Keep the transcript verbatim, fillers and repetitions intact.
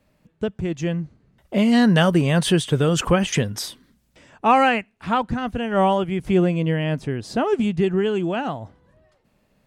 The pigeon. And now the answers to those questions. All right. How confident are all of you feeling in your answers? Some of you did really well.